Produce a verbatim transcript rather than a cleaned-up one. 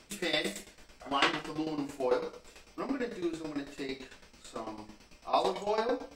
pan, lined with aluminum foil. What I'm going to do is I'm going to take some olive oil,